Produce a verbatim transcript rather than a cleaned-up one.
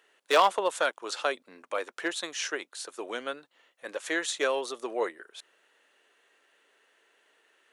The awful effect was heightened by the piercing shrieks of the women and the fierce yells of the warriors.